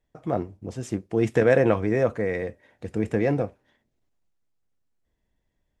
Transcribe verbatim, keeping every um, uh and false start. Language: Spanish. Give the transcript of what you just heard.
Batman. No sé si pudiste ver en los videos que, que estuviste viendo.